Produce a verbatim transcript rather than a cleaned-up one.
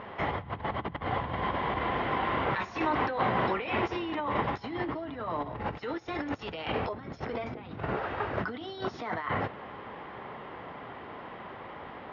足元オレンジ色じゅうごりょう、乗車口でお待ちください。グリーン車は